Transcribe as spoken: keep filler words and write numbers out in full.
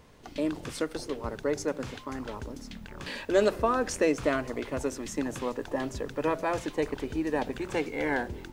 aimed at the surface of the water, breaks it up into fine droplets. And then the fog stays down here because, as we've seen, it's a little bit denser. But if I was to take it to heat it up, if you take air